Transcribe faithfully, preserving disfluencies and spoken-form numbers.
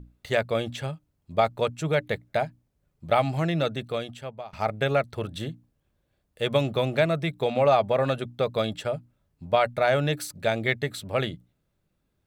ଠିଆ କଇଁଛ ବା କଚୁଗା ଟେକ୍ଟା, ବ୍ରାହ୍ମଣୀ ନଦୀ କଇଁଛ ବା ହାର୍ଡେଲା ଥୁର୍ଜୀ, ଏବଂ ଗଙ୍ଗା ନଦୀ କୋମଳ ଆବରଣଯୁକ୍ତ କଇଁଛ ବା ଟ୍ରାୟୋନିକ୍ସ ଗାଙ୍ଗେଟିକସ୍ ଭଳି